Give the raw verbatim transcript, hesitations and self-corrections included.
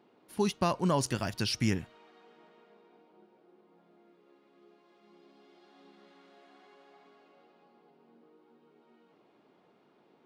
Furchtbar unausgereiftes Spiel.